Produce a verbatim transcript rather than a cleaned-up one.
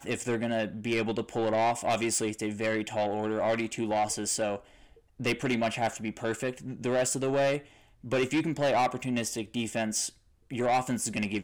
if they're going to be able to pull it off. Obviously, it's a very tall order, already two losses, so they pretty much have to be perfect the rest of the way. But if you can play opportunistic defense, your offense is going to give